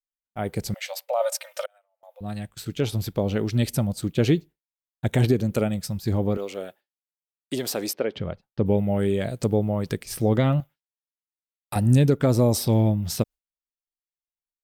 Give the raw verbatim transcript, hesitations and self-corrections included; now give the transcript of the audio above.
aj keď som išiel s plaveckým trénerom alebo na nejakú súťaž, som si povedal, že už nechcem moc súťažiť a každý jeden tréning som si hovoril, že idem sa vystrečovať. To bol môj, to bol môj taký slogan a nedokázal som sa